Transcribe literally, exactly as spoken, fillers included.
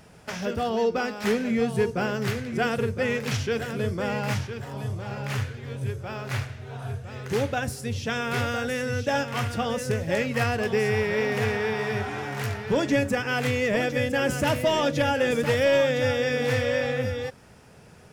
Mehtabet gül yüzü ben zerbe ışıklı meh Bu besti şeninde atası Heyder'di Bu gece Ali evine sefa gelibdi